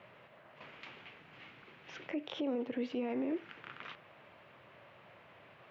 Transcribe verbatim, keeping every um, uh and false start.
С какими друзьями?